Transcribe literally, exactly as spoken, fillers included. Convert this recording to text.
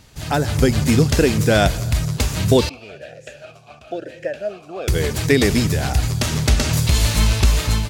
A las veintidós treinta, Botineras, por Canal nueve Televida.